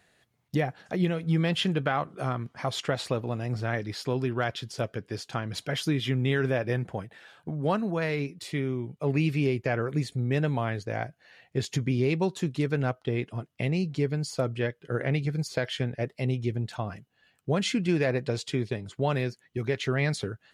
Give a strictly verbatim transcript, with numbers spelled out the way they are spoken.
Yeah. You know, you mentioned about um, how stress level and anxiety slowly ratchets up at this time, especially as you near that endpoint. One way to alleviate that, or at least minimize that, is to be able to give an update on any given subject or any given section at any given time. Once you do that, it does two things. One is you'll get your answer,